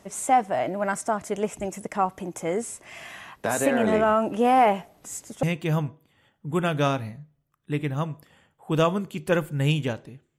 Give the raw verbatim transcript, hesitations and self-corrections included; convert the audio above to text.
Seven, when I started listening to the Carpenters, that singing early. Along, yeah. है कि हम गुनाहगार हैं, लेकिन हम खुदावंद की तरफ नहीं जाते.